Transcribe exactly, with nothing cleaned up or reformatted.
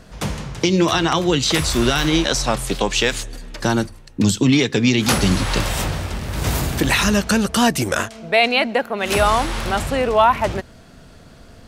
إنه أنا أول شيف سوداني أصهر في توب شيف، كانت مسؤولية كبيرة جدا جدا. في الحلقة القادمة بين يدكم اليوم مصير واحد من